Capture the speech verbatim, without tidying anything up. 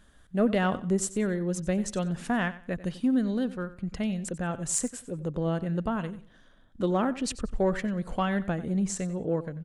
No doubt this theory was based on the fact that the human liver contains about a sixth of the blood in the body, the largest proportion required by any single organ.